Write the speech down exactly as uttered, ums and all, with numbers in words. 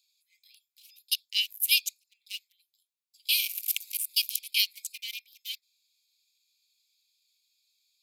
average